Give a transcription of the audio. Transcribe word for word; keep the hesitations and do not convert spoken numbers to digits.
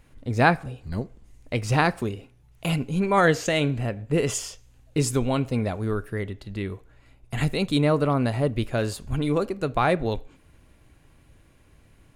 Exactly. Nope. Exactly. And Ingmar is saying that this is the one thing that we were created to do. And I think he nailed it on the head, because when you look at the Bible,